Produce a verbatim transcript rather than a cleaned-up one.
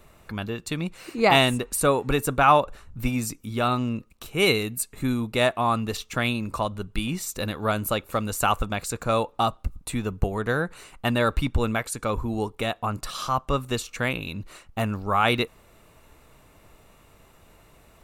recommended it to me. Yes. And so, but it's about these young kids who get on this train called the Beast, and it runs like from the south of Mexico up to the border. And there are people in Mexico who will get on top of this train and ride it